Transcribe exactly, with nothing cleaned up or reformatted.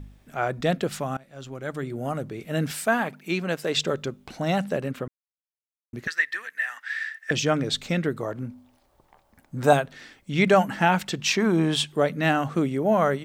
identify as whatever you want to be. And in fact, even if they start to plant that information, because they do it now as young as kindergarten, that you don't have to choose right now who you are.